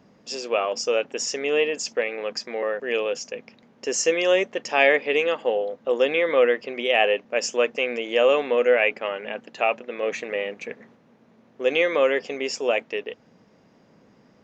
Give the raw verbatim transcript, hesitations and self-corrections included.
as well so that the simulated spring looks more realistic. To simulate the tire hitting a hole, a linear motor can be added by selecting the yellow motor icon at the top of the Motion Manager. Linear motor can be selected